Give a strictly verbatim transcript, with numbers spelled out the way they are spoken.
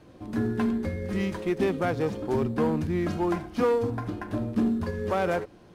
y que te vayas por donde voy yo para